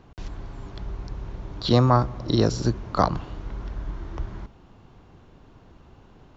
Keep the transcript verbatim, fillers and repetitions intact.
тема языка